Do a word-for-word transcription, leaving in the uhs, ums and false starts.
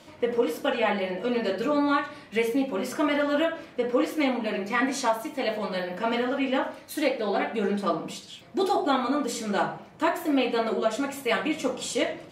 ve polis bariyerlerinin önünde dronlar, resmi polis kameraları ve polis memurlarının kendi şahsi telefonlarının kameralarıyla sürekli olarak görüntü alınmıştır. Bu toplanmanın dışında Taksim Meydanı'na ulaşmak isteyen birçok kişi